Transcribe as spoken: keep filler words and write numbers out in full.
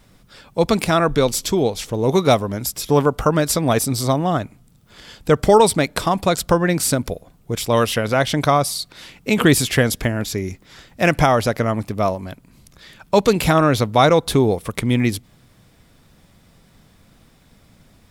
OpenCounter builds tools for local governments to deliver permits and licenses online. Their portals make complex permitting simple, which lowers transaction costs, increases transparency, and empowers economic development. OpenCounter is a vital tool for communities